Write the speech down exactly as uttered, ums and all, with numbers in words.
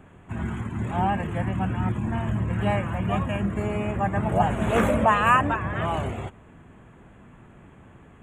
Ờ, được chơi thì con ăn được chơi, được chơi thêm thì con đã một quả chơi bán.